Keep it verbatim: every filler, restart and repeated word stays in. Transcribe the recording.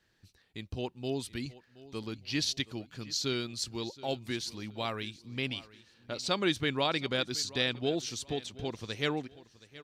In Port Moresby, the logistical concerns will obviously worry many. Uh, somebody who's been writing about this is Dan Walsh, a sports reporter for the Herald.